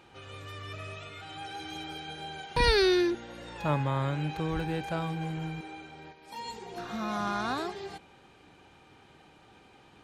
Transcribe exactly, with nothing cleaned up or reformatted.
सामान तोड़ देता हूँ। हाँ